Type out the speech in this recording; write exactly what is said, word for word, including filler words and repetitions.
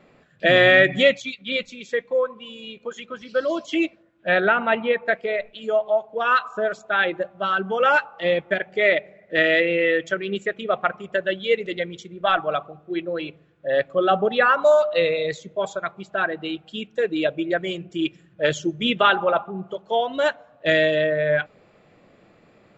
Eh, dieci secondi così così veloci. Eh, la maglietta che io ho qua, First Tide Valvola, eh, perché eh, c'è un'iniziativa partita da ieri degli amici di Valvola con cui noi eh, collaboriamo, eh, si possono acquistare dei kit, dei abbigliamenti eh, su b valvola punto com. Eh,